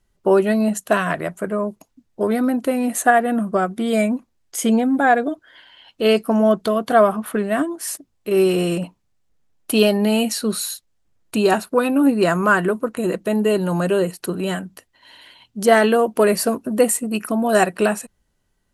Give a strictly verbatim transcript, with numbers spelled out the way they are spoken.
apoyo en esta área, pero obviamente en esa área nos va bien. Sin embargo, eh, como todo trabajo freelance, eh, tiene sus días buenos y días malos porque depende del número de estudiantes. Ya lo, por eso decidí como dar clases